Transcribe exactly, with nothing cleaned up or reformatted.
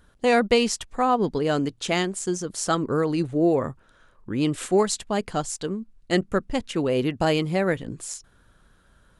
They are based probably on the chances of some early war, reinforced by custom and perpetuated by inheritance.